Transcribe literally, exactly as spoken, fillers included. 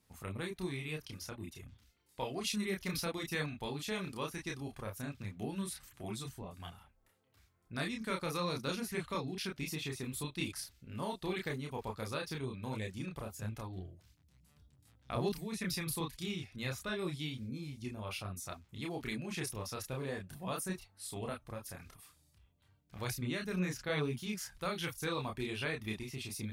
фреймрейту и редким событиям. По очень редким событиям получаем двадцатидвухпроцентный бонус в пользу флагмана. Новинка оказалась даже слегка лучше тысяча семьсот икс, но только не по показателю ноль целых одна десятая процента лоу. А вот восемь тысяч семьсот кей не оставил ей ни единого шанса, его преимущество составляет двадцать-сорок процентов. Восьмиядерный Skylake X также в целом опережает две тысячи семьсот